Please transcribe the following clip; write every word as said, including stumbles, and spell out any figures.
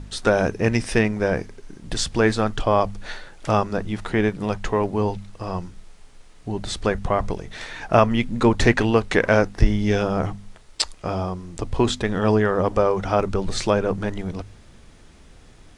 so that anything that displays on top um, that you've created in Electora will um, will display properly. Um, you can go take a look at the uh, um, the posting earlier about how to build a slide out menu in